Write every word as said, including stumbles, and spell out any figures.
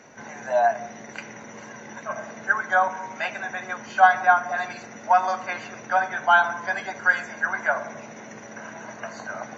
Do that. So here we go, making the video, shine down enemies, one location, gonna get violent, gonna get crazy. Here we go. Good stuff.